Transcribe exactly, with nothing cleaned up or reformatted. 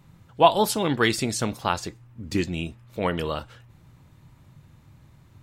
while also embracing some classic Disney formula.